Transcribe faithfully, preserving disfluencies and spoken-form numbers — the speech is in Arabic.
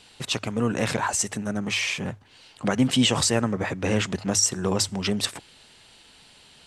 عرفتش اكمله للاخر، حسيت ان انا مش. وبعدين في شخصيه انا ما بحبهاش بتمثل، اللي هو اسمه جيمس